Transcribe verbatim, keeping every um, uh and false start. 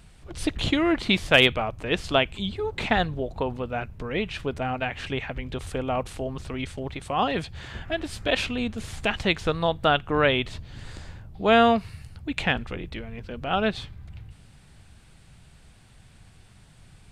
What's security say about this? Like, you can walk over that bridge without actually having to fill out Form three forty-five, and especially the statics are not that great. Well, we can't really do anything about it.